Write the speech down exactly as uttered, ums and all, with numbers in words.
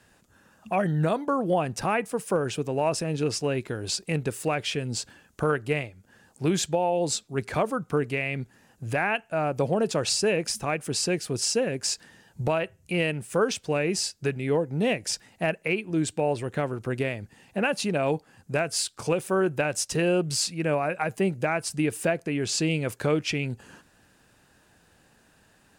are number one, tied for first with the Los Angeles Lakers in deflections per game. Loose balls recovered per game, that uh, the Hornets are sixth, tied for sixth with six. But in first place, the New York Knicks at eight loose balls recovered per game. And that's, you know, that's Clifford, that's Tibbs. You know, I, I think that's the effect that you're seeing of coaching